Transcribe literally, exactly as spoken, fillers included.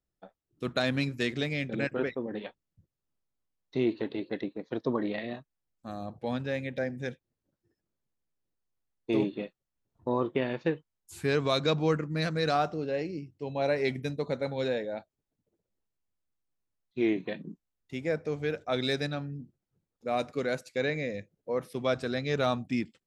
तो टाइमिंग देख लेंगे चलो इंटरनेट फिर पे। तो बढ़िया। ठीक है ठीक है ठीक है, फिर तो बढ़िया है यार। हाँ पहुंच जाएंगे टाइम फिर। तो ठीक है। और क्या है फिर? फिर वाघा बॉर्डर में हमें रात हो जाएगी तो हमारा एक दिन तो खत्म हो जाएगा। ठीक है। ठीक है तो फिर अगले दिन हम रात को रेस्ट करेंगे और सुबह चलेंगे राम तीर्थ।